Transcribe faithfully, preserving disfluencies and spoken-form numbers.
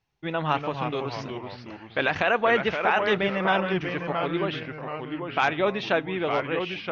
ببینم حرفاتون درسته. بالاخره باید یه فرقی بین من و این جوجه فکلی باشه. فریادی شبیه به قرش.